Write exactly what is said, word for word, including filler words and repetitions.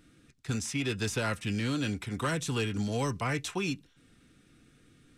conceded this afternoon and congratulated Moore by tweet